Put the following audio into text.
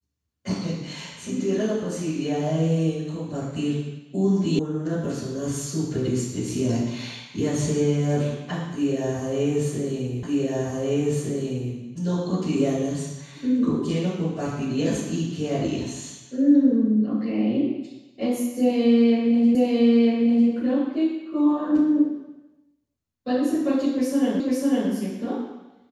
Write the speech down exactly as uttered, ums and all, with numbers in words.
Si tuviera la posibilidad de compartir un día con una persona súper especial y hacer actividades, eh, actividades eh, no cotidianas, ¿con quién lo compartirías y qué harías? Este, yo creo que con, puede ser cualquier persona, ¿no es cierto?